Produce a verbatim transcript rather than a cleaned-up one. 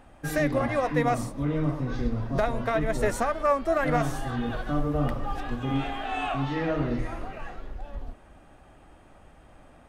成功に終わっています。ダウン変わりましてサードダウンとなります。サードダウン残りにじゅうヤードです。